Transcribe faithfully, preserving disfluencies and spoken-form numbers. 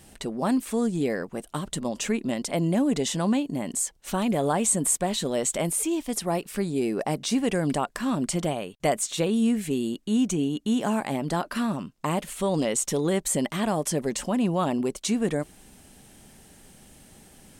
to one full year with optimal treatment and no additional maintenance. Find a licensed specialist and see if it's right for you at Juvederm dot com today. That's J U V E D E R M dot com. Add fullness to lips in adults over twenty-one with Juvederm.